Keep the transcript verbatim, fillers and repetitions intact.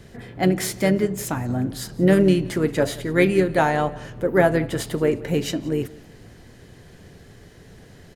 An extended silence, no need to adjust your radio dial, but rather just to wait patiently.